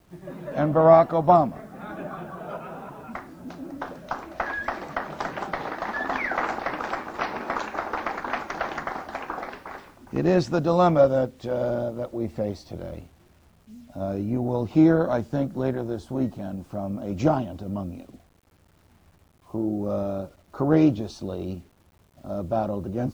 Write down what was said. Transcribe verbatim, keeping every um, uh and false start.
and Barack Obama. It is the dilemma that, uh, that we face today. Uh, you will hear, I think, later this weekend from a giant among you who uh, courageously uh, battled against